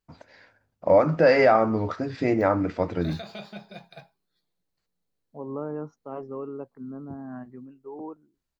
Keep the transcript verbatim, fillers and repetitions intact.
هو انت ايه يا عم مختفي فين يا عم الفترة دي؟ والله يا اسطى عايز اقول لك ان انا اليومين دول